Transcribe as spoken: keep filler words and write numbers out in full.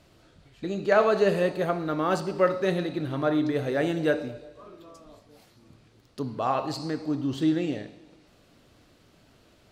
लेकिन क्या वजह है कि हम नमाज भी पढ़ते हैं लेकिन हमारी बेहयाई नहीं जाती? तो बात इसमें कोई दूसरी नहीं है,